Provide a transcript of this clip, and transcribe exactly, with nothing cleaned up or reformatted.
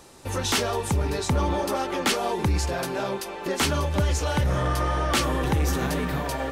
For shows when there's no more rock and roll, at least I know there's no place like home.